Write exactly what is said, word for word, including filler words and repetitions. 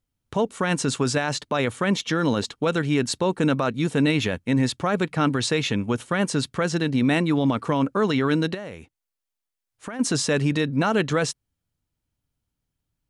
Pope Francis was asked by a French journalist whether he had spoken about euthanasia in his private conversation with France's President Emmanuel Macron earlier in the day. Francis said he did not address